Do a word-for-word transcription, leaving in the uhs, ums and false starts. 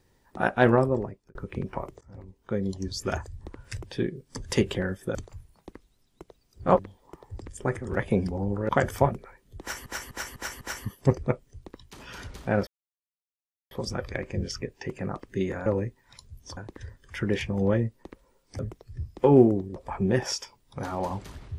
I, I rather like the cooking pot. I'm going to use that to take care of that. Oh, it's like a wrecking ball. Quite fun. I suppose that guy can just get taken up the uh, alley. It's a traditional way. Oh, I missed. Ah well.